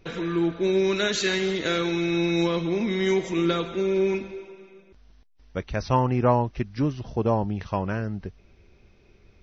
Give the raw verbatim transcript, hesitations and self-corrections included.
يخلقون شيئا وهم يخلقون. و کسانی را که جز خدا می‌خوانند